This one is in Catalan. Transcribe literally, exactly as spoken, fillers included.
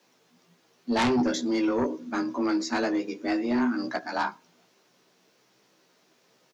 L'any dos mil u van començar la Viquipèdia en català.